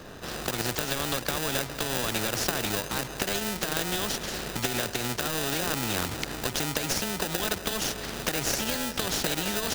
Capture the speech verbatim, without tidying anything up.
porque se está llevando a cabo el acto aniversario a treinta años del atentado de AMIA. ochenta y cinco muertos, trescientos heridos